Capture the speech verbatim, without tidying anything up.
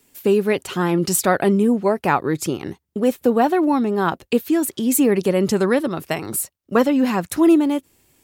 favorite time to start a new workout routine. With the weather warming up, it feels easier to get into the rhythm of things. Whether you have twenty minutes